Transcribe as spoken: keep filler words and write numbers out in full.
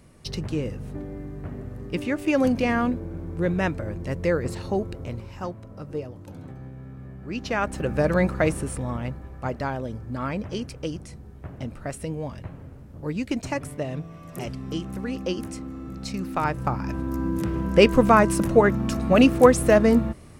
to give. If you're feeling down, remember that there is hope and help available. Reach out to the Veteran Crisis Line by dialing nine eight eight and pressing one, or you can text them at eight three eight, two five five. They provide support twenty-four seven,